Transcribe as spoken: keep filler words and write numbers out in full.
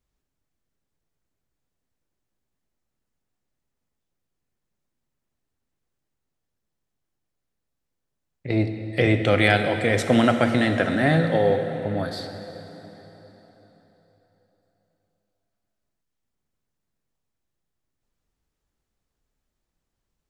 Edi- editorial, ok, ¿es como una página de internet o cómo es?